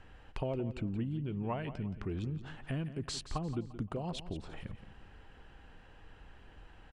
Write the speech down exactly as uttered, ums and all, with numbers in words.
taught him to read and write in prison, and expounded the gospel to him.